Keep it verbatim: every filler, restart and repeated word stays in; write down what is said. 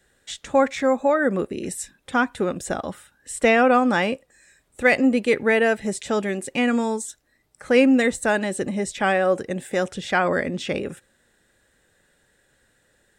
torture horror movies, talk to himself, stay out all night, threaten to get rid of his children's animals, claim their son isn't his child, and fail to shower and shave.